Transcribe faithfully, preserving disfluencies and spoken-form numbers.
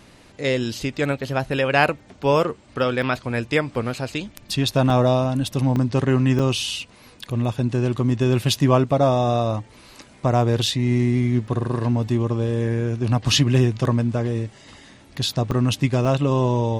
el sitio en el que se va a celebrar por problemas con el tiempo, ¿no es así? Sí, están ahora en estos momentos reunidos con la gente del comité del festival para, para ver si por motivos de, de una posible tormenta que, que está pronosticada lo,